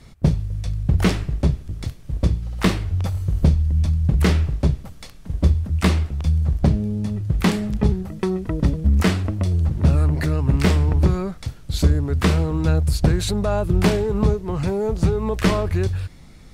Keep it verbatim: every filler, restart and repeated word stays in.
By the lane with my hands in my pocket.